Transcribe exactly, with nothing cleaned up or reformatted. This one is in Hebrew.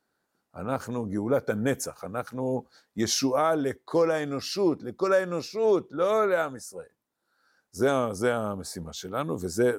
אנחנו גאולת הנצח, אנחנו ישועה לכל האנושות, לכל האנושות, לא לעם ישראל. זה, זה המשימה שלנו, וזה